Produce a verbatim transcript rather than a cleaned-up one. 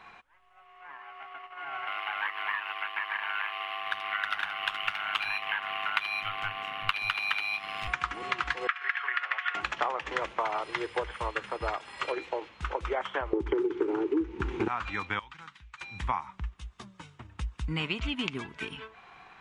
Pa nije potrebno da sada objašnjamo o čemu se radi. Radio Beograd dva. Nevidljivi ljudi.